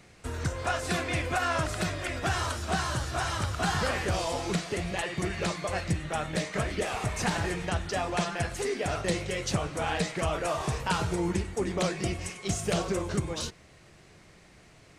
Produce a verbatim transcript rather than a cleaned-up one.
외로울 땐 날 불러 멍하는 맘에 걸려 다른 남자와 난 틀려 내게 전화를 걸어 아무리 우리 멀리 있어도 그 모습